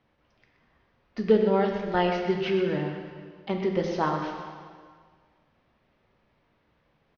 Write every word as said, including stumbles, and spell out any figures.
To the north lies the Jura, and to the south